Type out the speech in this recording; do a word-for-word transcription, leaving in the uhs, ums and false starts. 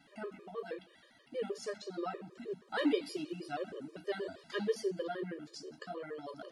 can't be bothered, you know, searching them out. I may T Vs out of them, but then I'm missing the line of colour and all that.